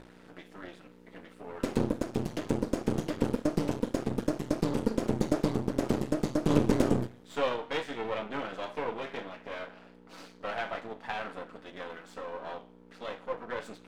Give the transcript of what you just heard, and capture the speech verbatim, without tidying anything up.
It could be threes and it could be fours. So basically what I'm doing is I'll throw a lick in like that, but I have like little patterns I put together. So I'll play chord progressions